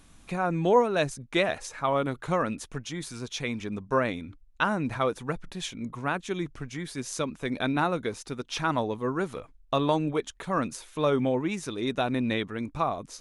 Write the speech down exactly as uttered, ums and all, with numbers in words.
can more or less guess how an occurrence produces a change in the brain, and how its repetition gradually produces something analogous to the channel of a river, along which currents flow more easily than in neighboring paths.